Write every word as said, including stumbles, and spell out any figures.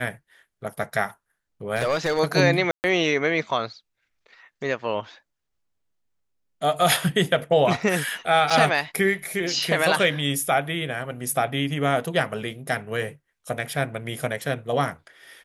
ช่หลักตรรกะถูกไหมแต่ว่าเซฟเวอถ้าคุณร์เกอร์นี่มันไม่มีไม่มีคอนมีแต่โปร เออเอออย่าโผล่อะอ่า อ่าใช่ไหมคือคือคือใช่ไหมล่ะเขาเคยมีสต u ดี้นะมันมีสต u ดี้ที่ว่าทุกอย่างมันลิงก์กันเว้ยคอนเน็กชันมันมีคอนเน็กชันระหว่าง